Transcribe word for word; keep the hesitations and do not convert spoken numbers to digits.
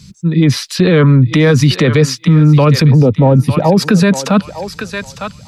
ist, ähm, der sich der Westen neunzehnhundertneunzig ausgesetzt hat.